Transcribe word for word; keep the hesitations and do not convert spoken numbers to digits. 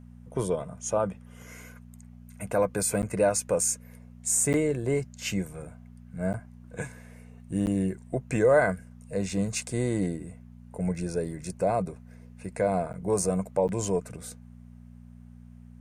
cuzona, sabe? Aquela pessoa, entre aspas, seletiva, né? E o pior é gente que, como diz aí o ditado, fica gozando com o pau dos outros.